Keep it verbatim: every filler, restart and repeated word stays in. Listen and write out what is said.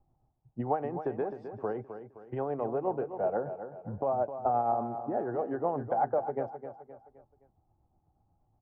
You went into this break feeling a little bit better, but um, yeah, you're, go you're going back up against.